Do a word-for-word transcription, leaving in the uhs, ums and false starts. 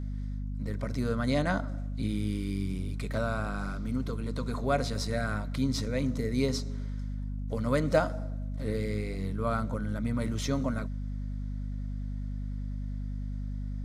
del partido de mañana y que cada minuto que le toque jugar, ya sea quince, veinte, diez o noventa, eh, lo hagan con la misma ilusión con la